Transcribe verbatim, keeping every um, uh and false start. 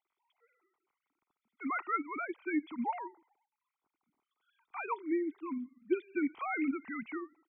And my friend, when I say tomorrow, I don't mean some distant time in the future.